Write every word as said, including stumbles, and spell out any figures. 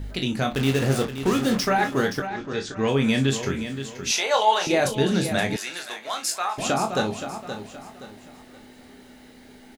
marketing company that has a proven track record in this growing industry. Shale Oil and Gas Business Magazine is the one-stop shop that'll